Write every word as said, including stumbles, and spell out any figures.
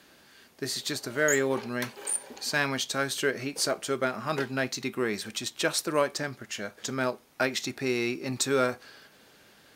This is just a very ordinary sandwich toaster. It heats up to about one hundred eighty degrees, which is just the right temperature to melt H D P E into a